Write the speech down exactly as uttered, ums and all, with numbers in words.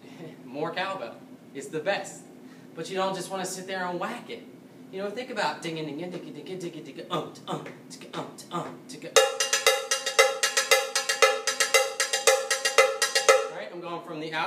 More cowbell. It's the best. But you don't just want to sit there and whack it. You know, think about ding ding ding ding ding ding ding um um um um right? I'm going from the out.